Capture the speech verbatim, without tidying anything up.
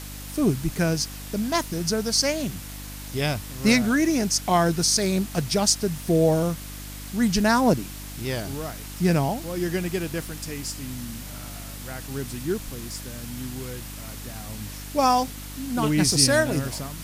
food because the methods are the same. Yeah. Right. The ingredients are the same, adjusted for regionality. Yeah. Right. You know? Well, you're going to get a different tasting uh, rack of ribs at your place than you would uh, down Well, not Louisiana necessarily. Or something.